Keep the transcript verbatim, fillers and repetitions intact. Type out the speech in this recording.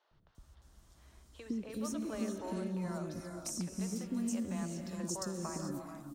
He was able to play at Roland Garros, convincingly advancing to the quarterfinals.